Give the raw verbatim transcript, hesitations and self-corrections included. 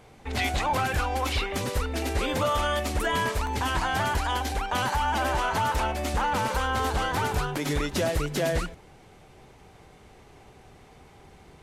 Biggie Charlie Charlie.